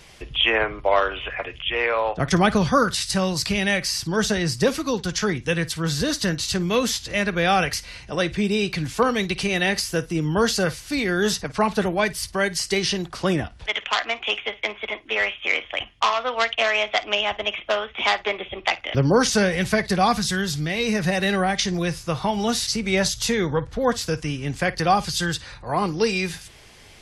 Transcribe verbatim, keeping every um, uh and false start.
the gym, bars at a jail. Doctor Michael Hurt tells K N X MRSA is difficult to treat, that it's resistant to most antibiotics. L A P D confirming to K N X that the MRSA fears have prompted a widespread station cleanup. The department takes this incident very seriously. All the work areas that may have been exposed have been disinfected. The MRSA-infected officers may have had interaction with the homeless. C B S two reports that the infected officers are on leave